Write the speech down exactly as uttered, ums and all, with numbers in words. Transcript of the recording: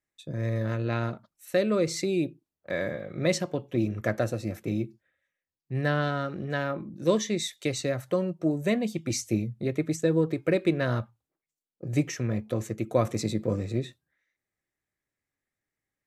Ε, αλλά θέλω εσύ ε, μέσα από την κατάσταση αυτή να, να δώσεις και σε αυτόν που δεν έχει πιστεί, γιατί πιστεύω ότι πρέπει να δείξουμε το θετικό αυτής της υπόθεσης,